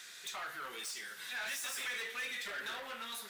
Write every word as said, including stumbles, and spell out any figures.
Guitar Hero is here. Yeah, this is the way they play Guitar Hero. No one knows what